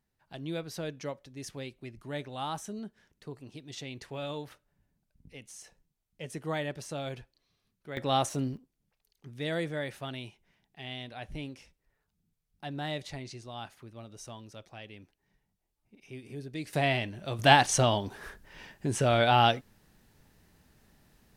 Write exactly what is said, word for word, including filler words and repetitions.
A new episode dropped this week with Greg Larson talking Hit Machine twelve. It's it's a great episode. Greg Larson, very, very funny. And I think I may have changed his life with one of the songs I played him. He he was a big fan of that song. And so uh,